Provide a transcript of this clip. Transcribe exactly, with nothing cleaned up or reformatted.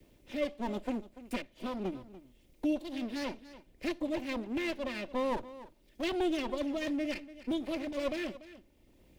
ให้กูมาขึ้นเจ็ดห้องหนึ่งกูก็ทำให้ถ้ากูไม่ทำแม่ก็ด่ากูแล้วมึงอ่ะวันๆนึงอ่ะมึงเคยทำอะไรบ้าง